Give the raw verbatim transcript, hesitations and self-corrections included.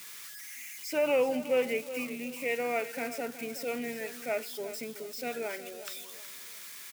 Solo un proyectil ligero alcanza al pinzón en el casco, sin causar daños.